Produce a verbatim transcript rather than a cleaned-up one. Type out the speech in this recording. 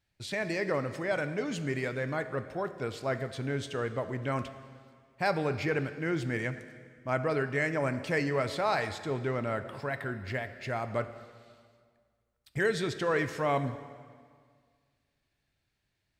San Diego, and if we had a news media, they might report this like it's a news story, but we don't have a legitimate news media. My brother Daniel and K U S I is still doing a crackerjack job, but here's a story from